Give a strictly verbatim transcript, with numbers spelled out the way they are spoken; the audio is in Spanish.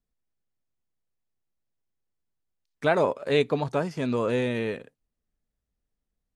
Claro, eh, como estás diciendo, eh,